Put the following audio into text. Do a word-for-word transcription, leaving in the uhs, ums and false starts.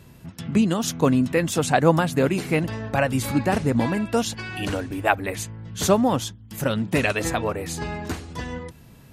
Vinos con intensos aromas de origen para disfrutar de momentos inolvidables. Somos Frontera de Sabores.